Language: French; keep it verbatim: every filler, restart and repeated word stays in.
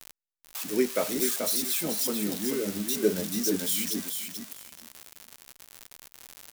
Bruit Paris constitue en premier lieu un outil d'analyse et de suivi.